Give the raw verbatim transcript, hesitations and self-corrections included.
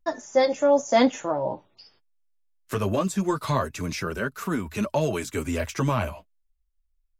Central Central. For the ones who work hard to ensure their crew can always go the extra mile.